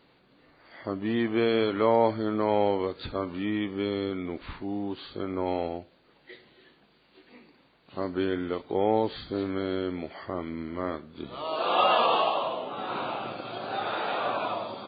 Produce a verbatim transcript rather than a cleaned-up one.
حبیب الهنا و طبیب نفوسنا ابی القاسم محمد